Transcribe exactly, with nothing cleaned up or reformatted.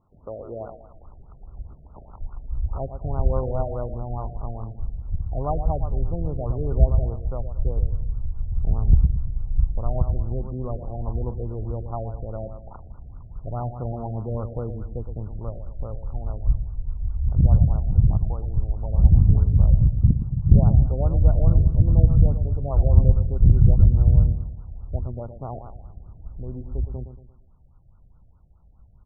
But yeah, that's kind of where we're at right now. Um, I like how, the thing is, I really like how the stuff fits. Um, but I also would do like on a little bigger wheel power setup. But I also don't want to go a crazy six inch lift. So it's kind of, I've got to kind of pick my poison and what I want to do. But yeah, so when you got one in the next step, think about what lift good you're going to know, something that's not maybe six inch.